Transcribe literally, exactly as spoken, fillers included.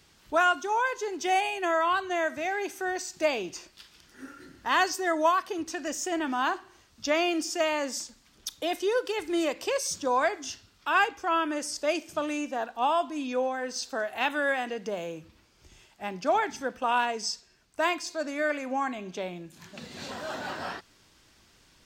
Well, George and Jane are on their very first date. As they're walking to the cinema, Jane says, "If you give me a kiss, George, I promise faithfully that I'll be yours forever and a day." And George replies, "Thanks for the early warning, Jane."